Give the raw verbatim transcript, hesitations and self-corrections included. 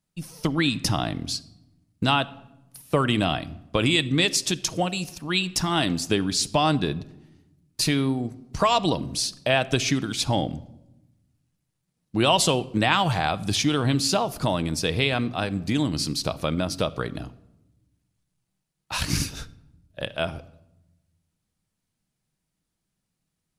three times, not thirty-nine. But he admits to twenty-three times they responded to problems at the shooter's home. We also now have the shooter himself calling and say, hey, I'm I'm dealing with some stuff. I'm messed up right now. uh,